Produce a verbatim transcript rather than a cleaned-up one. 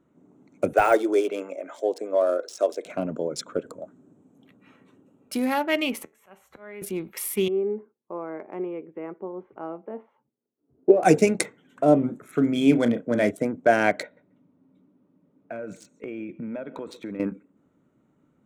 evaluating and holding ourselves accountable is critical. Do you have any success stories you've seen or any examples of this? Well, I think um, for me, when when I think back as a medical student,